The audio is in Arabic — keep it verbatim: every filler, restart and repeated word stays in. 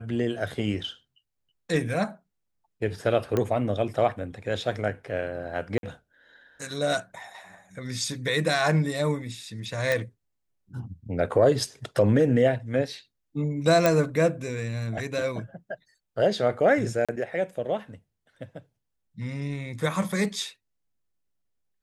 قبل الأخير. ايه ده؟ جبت ثلاث حروف عنه غلطة واحدة، أنت كده شكلك آه، هتجيبها. لا، مش بعيدة عني قوي، مش مش عارف. ده كويس، بتطمني يعني. ماشي. لا لا، ده بجد يعني بعيدة قوي. ماشي، ما كويس، آه، دي حاجة تفرحني. امم في حرف اتش.